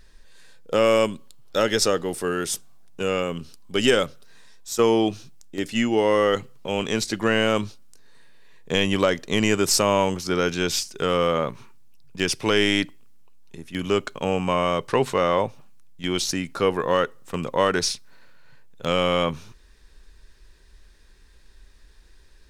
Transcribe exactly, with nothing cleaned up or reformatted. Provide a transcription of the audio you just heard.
Um, I guess I'll go first. Um, but yeah, so if you are on Instagram and you liked any of the songs that I just uh, just played, if you look on my profile, you will see cover art from the artist. Uh,